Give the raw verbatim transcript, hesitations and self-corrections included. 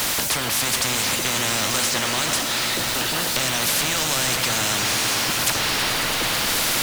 turn fifty in uh, less than a month, and I feel like um,